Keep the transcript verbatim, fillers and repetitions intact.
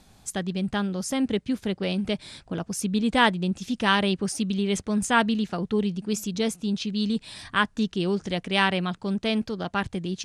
sta diventando sempre più frequente, con la possibilità di identificare i possibili responsabili, fautori di questi gesti incivili, atti che oltre a creare malcontento da parte dei